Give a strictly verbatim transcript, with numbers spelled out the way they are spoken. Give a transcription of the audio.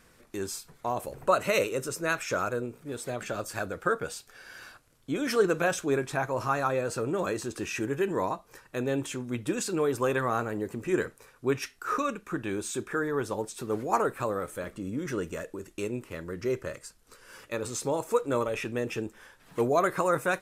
is awful. But hey, it's a snapshot, and you know, snapshots have their purpose. Usually the best way to tackle high I S O noise is to shoot it in RAW and then to reduce the noise later on on your computer, which could produce superior results to the watercolor effect you usually get with in-camera JPEGs. And as a small footnote, I should mention the watercolor effect